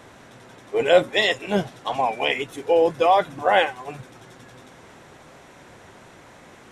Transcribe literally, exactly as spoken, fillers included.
But I've been on my way to old Doc Brown.